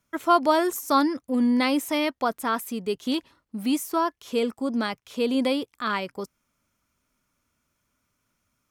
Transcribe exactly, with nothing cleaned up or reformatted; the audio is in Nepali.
कोर्फबल सन् उन्नाइस सय पचासीदेखि विश्व खेलकुदमा खेलिँदै आएको छ।